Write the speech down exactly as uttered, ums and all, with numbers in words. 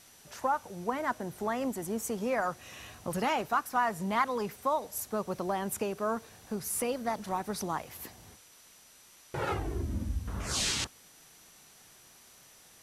Truck went up in flames, as you see here. Well, today, Fox five's Natalie Fultz spoke with the landscaper who saved that driver's life.